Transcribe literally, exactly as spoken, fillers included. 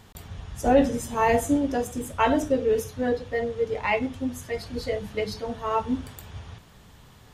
Soll dies heißen, dass dies alles gelöst wird, wenn wir die eigentumsrechtliche Entflechtung haben?